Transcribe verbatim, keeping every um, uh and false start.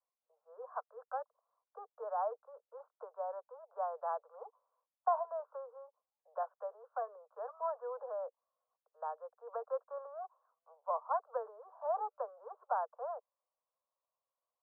یہ حقیقت کہ کرائے کی اس تجارتی جائیداد میں پہلے سے ہی دفتری فرنیچر موجود ہے لاگت کی بچت کے لیے بہت بڑی حیرت انگیز بات ہے۔